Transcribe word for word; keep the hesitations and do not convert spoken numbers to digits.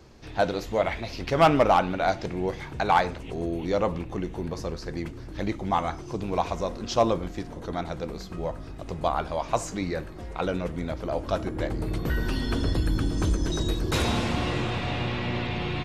هذا الأسبوع رح نحكي كمان مرة عن مرآة الروح العين، ويا رب الكل يكون بصره سليم. خليكم معنا، خذوا ملاحظات إن شاء الله بنفيدكم كمان هذا الأسبوع. أطباء على الهواء حصريا على نور مينا في الأوقات الثانية.